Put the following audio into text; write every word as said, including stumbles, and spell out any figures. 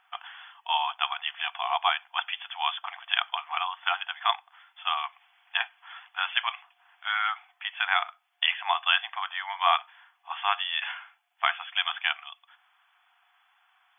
Og der var lige flere på arbejde. Vores pizza tog også kun en kvarter, og den var allerede færdig, da vi kom. Så ja, lad os se på den. Øh, pizzaen her, ikke så meget dressing på, lige umiddelbart. Og så har de faktisk også glemt at skære den ud.